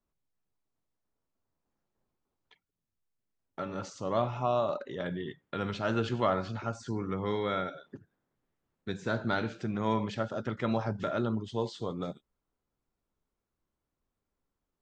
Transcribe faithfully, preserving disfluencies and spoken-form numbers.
انا الصراحه يعني انا مش عايز اشوفه علشان حاسه اللي هو من ساعه ما عرفت ان هو مش عارف قتل كام واحد بقلم رصاص ولا